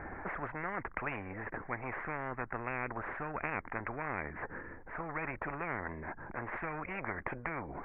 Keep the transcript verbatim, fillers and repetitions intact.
This was not pleased when he saw that the lad was so apt and wise, so ready to learn, and so eager to do.